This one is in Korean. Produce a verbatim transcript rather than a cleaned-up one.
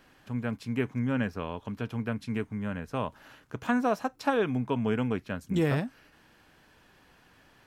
총장 징계 국면에서 검찰총장 징계 국면에서 그 판사 사찰 문건 뭐 이런 거 있지 않습니까? 예.